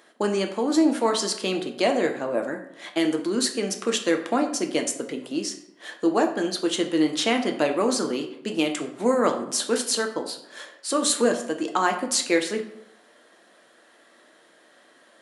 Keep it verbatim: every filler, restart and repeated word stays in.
When the opposing forces came together, however, and the Blueskins pushed their points against the Pinkies, the weapons which had been enchanted by Rosalie began to whirl in swift circles, so swift that the eye could scarcely